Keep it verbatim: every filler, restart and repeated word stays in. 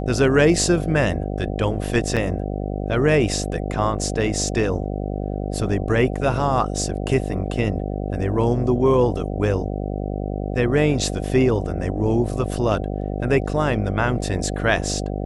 There's a race of men that don't fit in, a race that can't stay still. So they break the hearts of kith and kin, and they roam the world at will. They range the field and they rove the flood, and they climb the mountain's crest,